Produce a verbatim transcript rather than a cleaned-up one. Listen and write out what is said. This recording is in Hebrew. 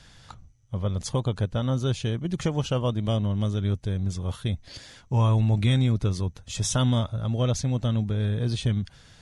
אבל הצחוק הקטן הזה, שבדיוק שבוע שעבר דיברנו על מה זה להיות uh, מזרחי, או ההומוגניות הזאת, ששמה, אמרו לשים אותנו באיזשהם